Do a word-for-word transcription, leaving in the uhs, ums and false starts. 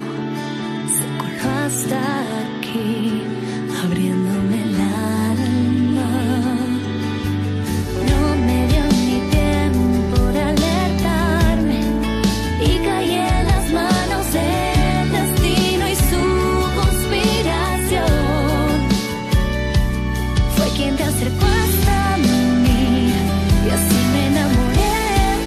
Se coló hasta aquí, abriéndome el alma. No me dio ni tiempo de alertarme y caí en las manos del destino y su conspiración. Fue quien te acercó hasta mí y así me enamoré.